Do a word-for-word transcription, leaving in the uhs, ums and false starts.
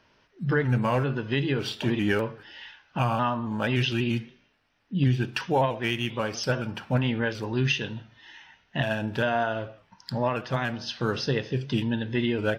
bring them out of the video studio. Um, I usually use a twelve eighty by seven twenty resolution, and uh, a lot of times for, say, a fifteen minute video, that